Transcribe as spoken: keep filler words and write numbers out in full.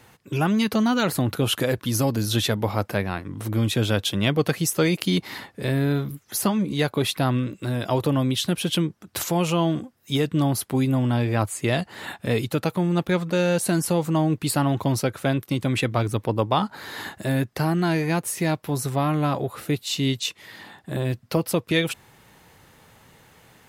Dla mnie to nadal są troszkę epizody z życia bohatera w gruncie rzeczy, nie? Bo te historyjki y, są jakoś tam y, autonomiczne, przy czym tworzą jedną spójną narrację y, i to taką naprawdę sensowną, pisaną konsekwentnie i to mi się bardzo podoba. Y, ta narracja pozwala uchwycić y, to, co pierwszy